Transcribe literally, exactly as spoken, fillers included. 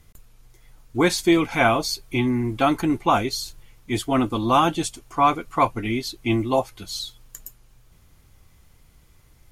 Westfield House in Duncan Place is one of the largest private properties in Loftus.